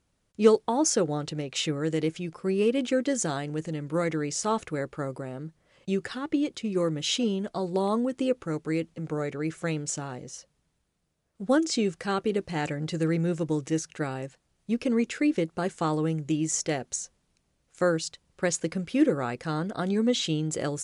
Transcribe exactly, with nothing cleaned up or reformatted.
You'll also want to make sure that if you created your design with an embroidery software program, you copy it to your machine along with the appropriate embroidery frame size. Once you've copied a pattern to the removable disk drive, you can retrieve it by following these steps. First, press the computer icon on your machine's L